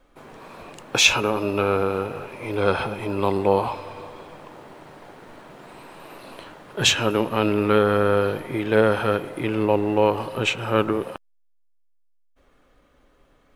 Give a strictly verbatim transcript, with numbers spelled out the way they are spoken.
أشهد أن لا إله إلا الله أشهد أن لا إله إلا الله أشهد